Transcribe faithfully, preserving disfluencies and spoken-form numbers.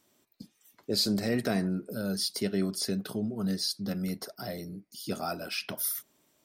Es enthält ein äh, Stereozentrum und ist damit ein chiraler Stoff.